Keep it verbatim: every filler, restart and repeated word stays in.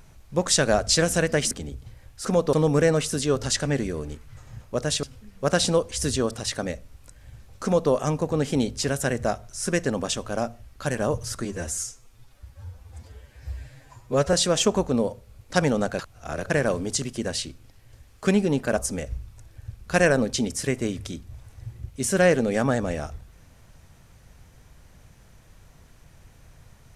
牧者が散らされた羊に、すもとその群れの羊を確かめるように、私は私の羊を確かめ、雲と暗黒の日に散らされたすべての場所から彼らを救い出す。私は諸国の民の中から彼らを導き出し、国々から集め、彼らの地に連れて行き、イスラエルの山々や